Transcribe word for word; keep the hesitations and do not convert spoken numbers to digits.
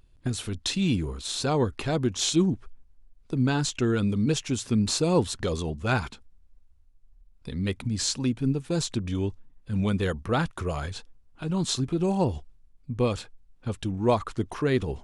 As for tea or sour cabbage soup, the master and the mistress themselves guzzle that. They make me sleep in the vestibule, and when their brat cries, I don't sleep at all, but have to rock the cradle.